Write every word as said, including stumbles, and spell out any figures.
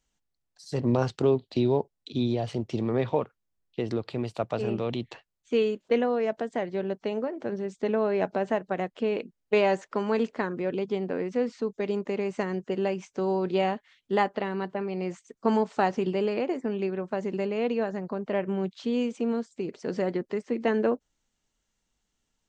ser más productivo y a sentirme mejor, que es lo que me está pasando Sí, ahorita. sí, te lo voy a pasar, yo lo tengo, entonces te lo voy a pasar para que veas como el cambio leyendo eso es súper interesante, la historia, la trama también es como fácil de leer, es un libro fácil de leer y vas a encontrar muchísimos tips, o sea, yo te estoy dando